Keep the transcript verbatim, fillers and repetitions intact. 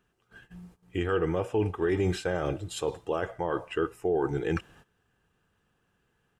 He heard a muffled, grating sound and saw the black mark jerk forward and into